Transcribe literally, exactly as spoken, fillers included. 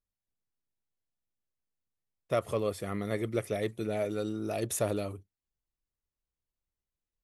طب خلاص يا عم، انا اجيب لك لعيب، لا- لا- لعيب سهل قوي.